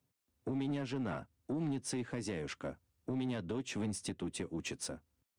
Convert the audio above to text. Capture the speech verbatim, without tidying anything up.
У меня жена, умница и хозяюшка, у меня дочь в институте учится.